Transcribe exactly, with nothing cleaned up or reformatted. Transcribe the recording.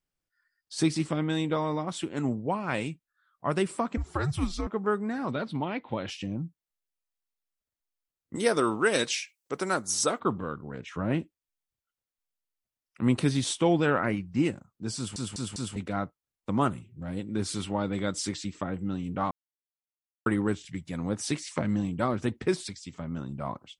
sixty-five million dollars lawsuit. And why are they fucking friends with Zuckerberg now? That's my question. Yeah, they're rich, but they're not Zuckerberg rich, right? I mean, because he stole their idea. This is, this is, this is why he got the money, right? This is why they got sixty-five million dollars. Pretty rich to begin with. sixty-five million dollars. They pissed sixty-five million dollars.